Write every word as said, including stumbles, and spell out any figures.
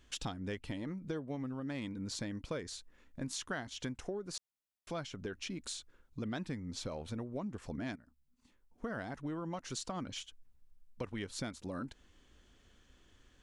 Each time they came, their woman remained in the same place, and scratched and tore the flesh of their cheeks, lamenting themselves in a wonderful manner. Whereat we were much astonished. But we have since learnt